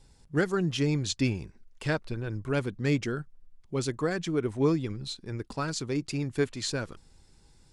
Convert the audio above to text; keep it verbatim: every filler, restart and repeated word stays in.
Reverend James Dean, Captain and Brevet Major, was a graduate of Williams in the class of eighteen fifty-seven.